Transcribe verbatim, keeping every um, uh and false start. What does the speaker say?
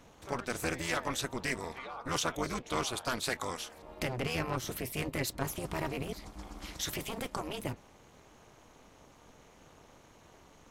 Por tercer día consecutivo, los acueductos están secos. ¿Tendríamos suficiente espacio para vivir? ¿Suficiente comida